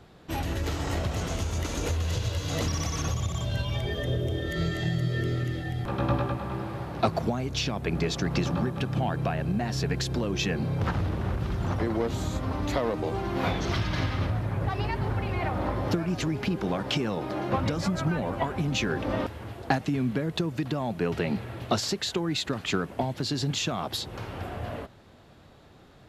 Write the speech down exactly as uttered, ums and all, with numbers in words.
A quiet shopping district is ripped apart by a massive explosion. It was terrible. thirty-three people are killed. Dozens more are injured. At the Humberto Vidal building, a six-story structure of offices and shops,